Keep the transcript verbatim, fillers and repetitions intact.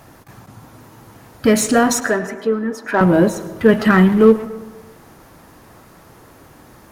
Tesla's consecutiveness travels to a time loop.